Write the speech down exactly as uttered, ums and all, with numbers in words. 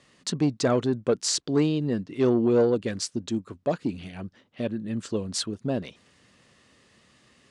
to be doubted, but spleen and ill will against the Duke of Buckingham had an influence with many.